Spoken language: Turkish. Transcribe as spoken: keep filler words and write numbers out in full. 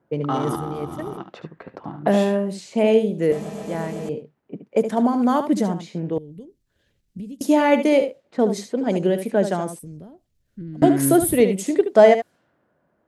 benim mezuniyetim. A! Çok kötü olmuş. Eee, şeydi, yani, "E, tamam, ne yapacağım şimdi?" oldum. bir iki yerde çalıştım, hani, grafik ajansında ama kısa Hımm. süreli çünkü daya